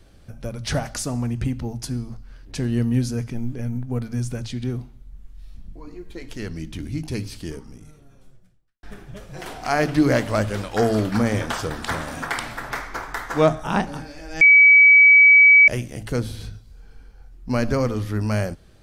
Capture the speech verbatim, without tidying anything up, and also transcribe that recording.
that attracts so many people to to your music and, and what it is that you do? Well, you take care of me too. He takes care of me. I do act like an old man sometimes. Well, I, because my daughters remind